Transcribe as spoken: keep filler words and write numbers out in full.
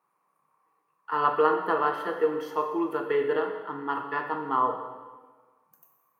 A la planta baixa té un sòcol de pedra emmarcat amb maó.